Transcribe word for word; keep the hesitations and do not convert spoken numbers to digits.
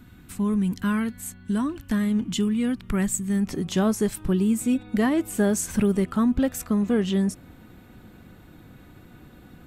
Performing Arts, longtime Juilliard president Joseph Polisi guides us through the complex convergence